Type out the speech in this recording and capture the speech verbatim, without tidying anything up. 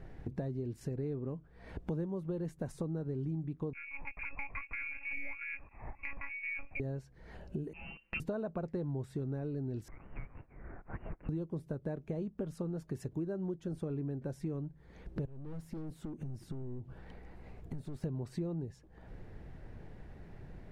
detalle el cerebro, podemos ver esta zona del límbico, toda la parte emocional en el cerebro. Podido constatar que hay personas que se cuidan mucho en su alimentación, pero no así en su en su en sus emociones.